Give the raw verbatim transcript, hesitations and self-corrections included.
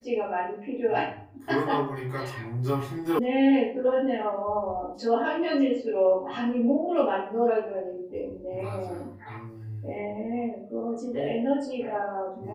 지가 많이 필요한. 그러다 보니까 점점 힘들어. 네, 그러네요. 저 학년일수록 많이 몸으로 많이 놀아줘야 되기 때문에. 맞아요. 음. 네, 그거 진짜 에너지가 정말